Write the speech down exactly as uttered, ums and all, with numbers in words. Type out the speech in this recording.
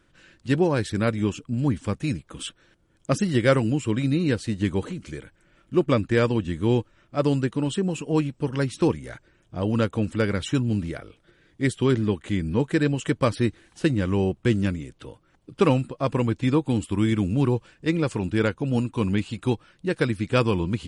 llevó a escenarios muy fatídicos. Así llegaron Mussolini y así llegó Hitler. Lo planteado llegó a donde conocemos hoy por la historia, a una conflagración mundial. Esto es lo que no queremos que pase, señaló Peña Nieto. Trump ha prometido construir un muro en la frontera común con México y ha calificado a los mexicanos